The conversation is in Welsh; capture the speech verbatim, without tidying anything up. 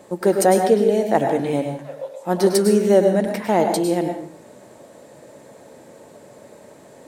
o gyda'i gilydd erbyn hyn, ond ydw i ddim yn credu yn